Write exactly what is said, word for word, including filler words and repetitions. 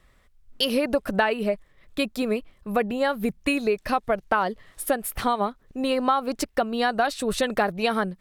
ਇਹ ਦੁਖਦਾਈ ਹੈ ਕੀ ਕਿਵੇਂ ਵੱਡੀਆਂ ਵਿੱਤੀ ਲੇਖਾ ਪੜਤਾਲ ਸੰਸਥਾਵਾਂ ਨਿਯਮਾਂ ਵਿੱਚ ਕਮੀਆਂ ਦਾ ਸ਼ੋਸ਼ਣ ਕਰਦੀਆਂ ਹਨ।